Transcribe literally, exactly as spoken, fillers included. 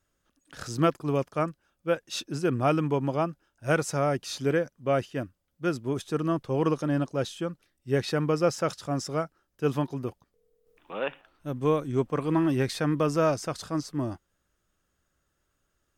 xizmat qilayotgan va ish izi ma'lum bo'lmagan har soha kishilari bor ekan. Biz bu ishlarning to'g'riligini aniqlash uchun Yakshanbozor soqchixonasiga telefon qildik. Voy. Bu Yo'pirg'ining Yakshanbozor soqchixonasimi?